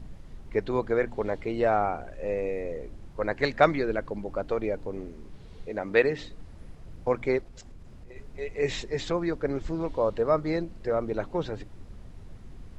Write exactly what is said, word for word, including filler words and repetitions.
que tuvo que ver con aquella eh, con aquel cambio de la convocatoria con, en Amberes, porque es, es obvio que en el fútbol cuando te van bien, te van bien las cosas.